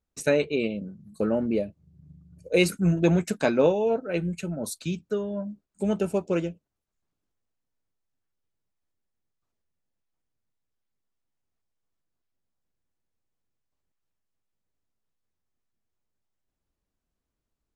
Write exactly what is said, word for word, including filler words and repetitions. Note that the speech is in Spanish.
está en Colombia. Es de mucho calor, hay mucho mosquito. ¿Cómo te fue por allá?